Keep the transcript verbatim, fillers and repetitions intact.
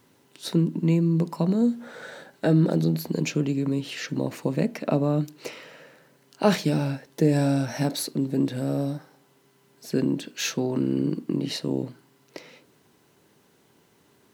zu nehmen bekomme. Ähm, ansonsten entschuldige mich schon mal vorweg, aber ach ja, der Herbst und Winter sind schon nicht so